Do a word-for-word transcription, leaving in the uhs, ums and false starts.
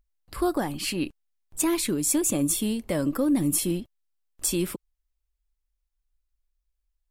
托管室、家属休闲区等功能区，其